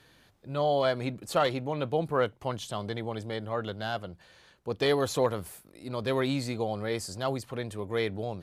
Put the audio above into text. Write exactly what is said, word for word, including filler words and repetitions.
No, um, he'd, sorry, he'd won the bumper at Punchestown, then he won his maiden hurdle at Navan. But they were sort of, you know, they were easy-going races. Now he's put into a grade one.